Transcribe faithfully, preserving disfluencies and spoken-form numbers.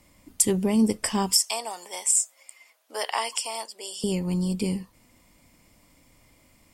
to bring the cops in on this, but I can't be here when you do.